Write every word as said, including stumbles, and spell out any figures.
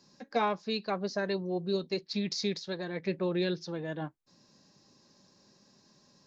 काफी काफी सारे वो भी होते हैं, चीट शीट्स वगैरह, ट्यूटोरियल्स वगैरह।